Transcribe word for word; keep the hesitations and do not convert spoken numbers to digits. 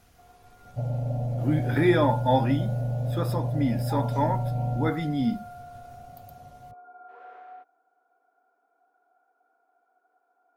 Rue Réan Henri, soixante mille cent trente Wavignies